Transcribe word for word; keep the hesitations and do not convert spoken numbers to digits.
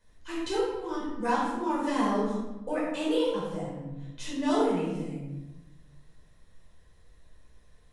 I don't want Ralph Marvell or any of them to know anything.